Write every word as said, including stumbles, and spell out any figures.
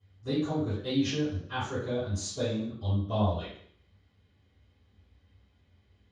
They conquered Asia and Africa and Spain on barley.